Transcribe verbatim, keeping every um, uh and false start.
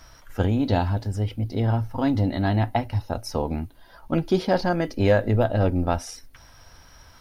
Frieda hatte sich mit ihrer Freundin in eine Ecke verzogen und kicherte mit ihr über irgendwas.